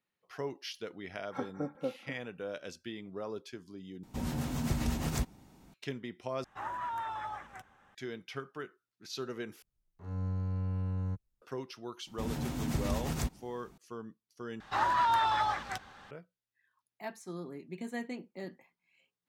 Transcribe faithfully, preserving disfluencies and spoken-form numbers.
approach that we have in Canada as being relatively unique can be paused to interpret sort of in approach works relatively well for for for in- absolutely, because I think it